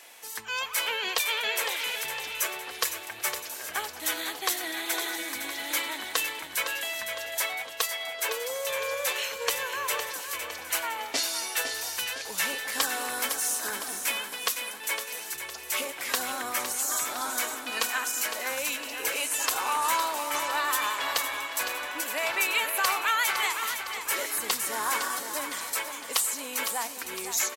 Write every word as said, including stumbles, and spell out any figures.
It seems like years